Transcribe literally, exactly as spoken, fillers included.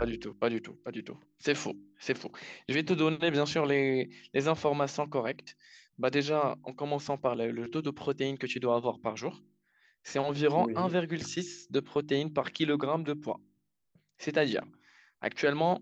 Pas du tout, pas du tout, pas du tout. C'est faux, c'est faux. Je vais te donner bien sûr les, les informations correctes. Bah déjà, en commençant par le, le taux de protéines que tu dois avoir par jour, c'est environ un Oui. virgule six de protéines par kilogramme de poids. C'est-à-dire, actuellement,